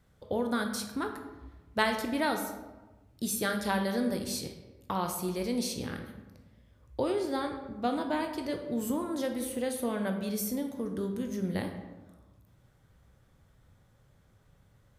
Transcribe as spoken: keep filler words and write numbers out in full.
Oradan çıkmak belki biraz isyankarların da işi, asilerin işi yani. O yüzden bana belki de uzunca bir süre sonra birisinin kurduğu bir cümle